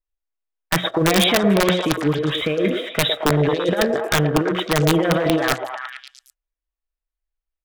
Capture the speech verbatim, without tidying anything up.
Es coneixen molts tipus d'ocells que es congreguen en grups de mida variable.